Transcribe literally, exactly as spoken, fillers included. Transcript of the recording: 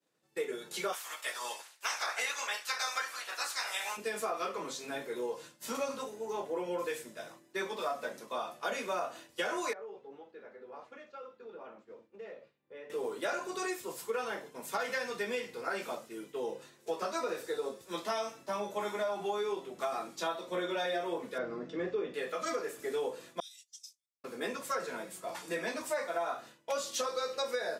てる気がするけど、なんか英語めっちゃ頑張りすぎて確かに英語の点数上がるかもしれないけど数学と国語がボロボロですみたいなっていうことがあったりとか、あるいはやろうやろうと思ってたけど忘れちゃうってことがあるんですよ。で、えーと、やることリストを作らないことの最大のデメリット何かっていうと、こう例えばですけど単, 単語これぐらい覚えようとかチャートこれぐらいやろうみたいなのを決めといて、例えばですけど、まあめんどくさいじゃないですか。で、めんどくさいから、よし、チャートやったぜ